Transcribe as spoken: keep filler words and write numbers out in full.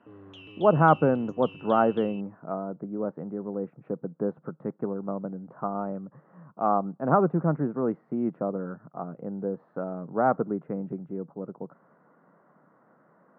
what happened, what's driving uh, the U S India relationship at this particular moment in time, um, and how the two countries really see each other uh, in this uh, rapidly changing geopolitical